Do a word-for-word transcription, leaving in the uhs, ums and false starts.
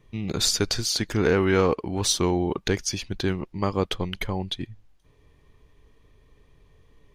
Statistical Area Washoe deckt sich mit dem Marathon County.